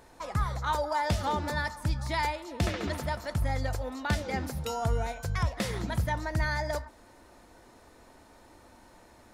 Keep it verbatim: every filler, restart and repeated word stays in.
I welcome Lottie J. Myself I tell the woman them story. Myself man I look